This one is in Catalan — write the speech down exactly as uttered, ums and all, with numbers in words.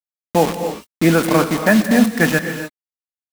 por i les reticències que genera.